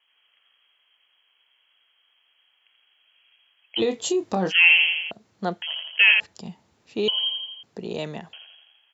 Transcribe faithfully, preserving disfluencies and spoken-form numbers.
включи пожалуйста на приставке фильм время